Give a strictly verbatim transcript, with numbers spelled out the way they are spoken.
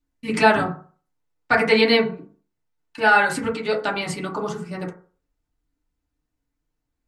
Sí, claro. Para que te llene. Claro, sí, porque yo también, si no como suficiente.